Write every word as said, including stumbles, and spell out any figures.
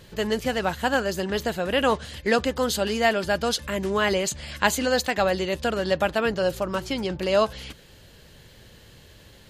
Tendencia de bajada desde el mes de febrero, lo que consolida los datos anuales. Así lo destacaba el director del Departamento de Formación y Empleo,